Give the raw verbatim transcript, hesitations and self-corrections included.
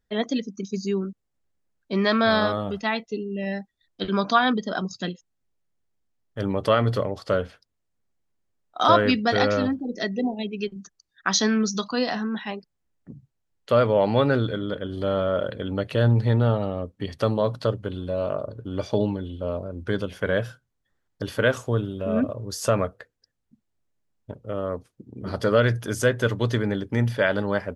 الإعلانات اللي في التلفزيون، إنما اه، بتاعة ال- المطاعم بتبقى مختلفة. المطاعم بتبقى مختلفة. اه، طيب بيبقى الأكل اللي آه، انت بتقدمه عادي جدا، عشان المصداقية أهم حاجة. طيب هو عموما ال- ال- ال- المكان هنا بيهتم أكتر باللحوم، البيض، الفراخ الفراخ وال- مم. والسمك. آه، هتقدري ت- ازاي تربطي بين الاتنين في إعلان واحد؟